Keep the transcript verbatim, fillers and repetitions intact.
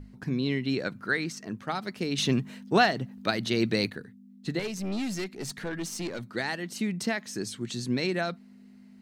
community of grace and provocation led by Jay Baker. Today's music is courtesy of Gratitude Texas, which is made up